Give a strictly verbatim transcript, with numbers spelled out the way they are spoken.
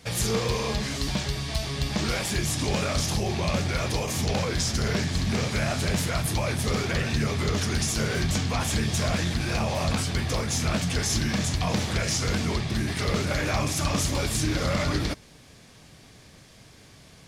Es ist nur der Strom, an der dort vor euch steht. Ihr werdet verzweifeln, wenn ihr wirklich seht, was hinter ihm lauert, was mit Deutschland geschieht. Aufbrechen und biegen, den Austausch vollziehen.